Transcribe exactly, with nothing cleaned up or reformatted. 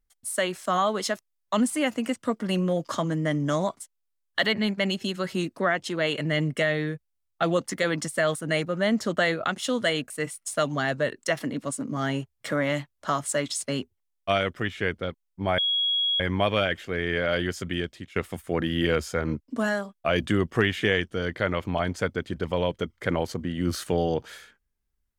so far, which I've, honestly, I think is probably more common than not. I don't know many people who graduate and then go, I want to go into sales enablement, although I'm sure they exist somewhere, but it definitely wasn't my career path, so to speak. I appreciate that. My, my mother actually uh, used to be a teacher for forty years, and well, I do appreciate the kind of mindset that you developed that can also be useful